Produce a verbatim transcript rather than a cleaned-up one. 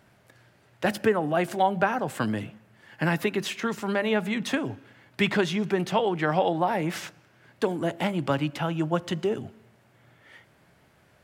That's been a lifelong battle for me. And I think it's true for many of you too, because you've been told your whole life, don't let anybody tell you what to do.